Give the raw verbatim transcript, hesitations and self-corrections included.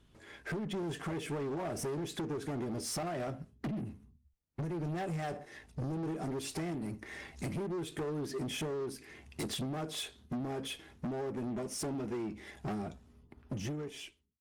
who Jesus Christ really was. They understood there was going to be a Messiah, but even that had limited understanding. And Hebrews goes and shows it's much, much more than what some of the uh, Jewish